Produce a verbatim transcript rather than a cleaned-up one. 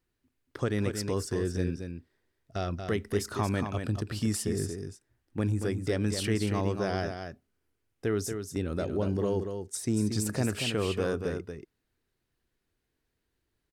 put in put explosives, in explosives and, and uh, break, break this comment up into, up into pieces. pieces. When he's when like he's demonstrating, demonstrating all of that, all that there was, there was you know, that you know, one that little, little scene just to kind of show the, the, the